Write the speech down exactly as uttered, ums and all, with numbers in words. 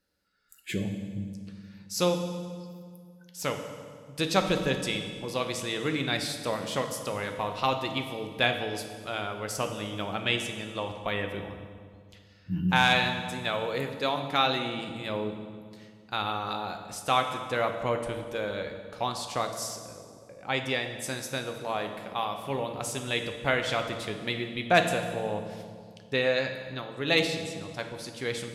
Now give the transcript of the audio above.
Sure. So, so the chapter thirteen was obviously a really nice story, short story about how the evil devils uh, were suddenly, you know, amazing and loved by everyone. Mm-hmm. And, you know, if the Oankali, you know, uh, started their approach with the constructs idea instead of like uh, full-on assimilate or perish attitude, maybe it'd be better for the, you know, relations, you know, type of situation